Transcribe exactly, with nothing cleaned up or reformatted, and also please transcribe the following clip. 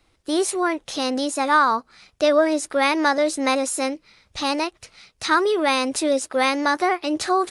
These weren't candies at all, they were his grandmother's medicine. Panicked, Tommy ran to his grandmother and told